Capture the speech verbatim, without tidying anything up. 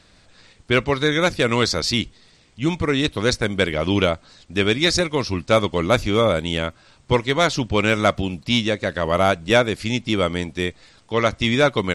Pero por desgracia no es así, y un proyecto de esta envergadura debería ser consultado con la ciudadanía porque va a suponer la puntilla que acabará ya definitivamente con la actividad comercial